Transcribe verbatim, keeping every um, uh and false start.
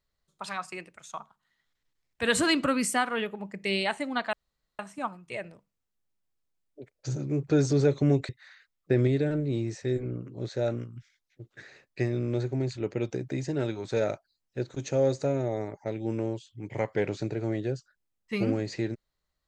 pasan a la siguiente persona. Pero eso de improvisar, rollo, como que te hacen una canción, entiendo. Pues, o sea, como que te miran y dicen, o sea, n- que no sé cómo decirlo, pero te, te dicen algo, o sea, he escuchado hasta algunos raperos, entre comillas, como Sí. decir.